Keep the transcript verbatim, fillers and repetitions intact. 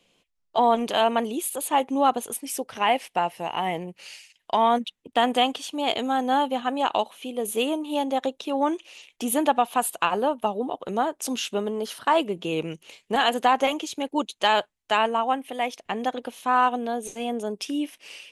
Und äh, man liest es halt nur, aber es ist nicht so greifbar für einen. Und dann denke ich mir immer, ne, wir haben ja auch viele Seen hier in der Region, die sind aber fast alle, warum auch immer, zum Schwimmen nicht freigegeben. Ne, also da denke ich mir, gut, da, da lauern vielleicht andere Gefahren, ne, Seen sind tief.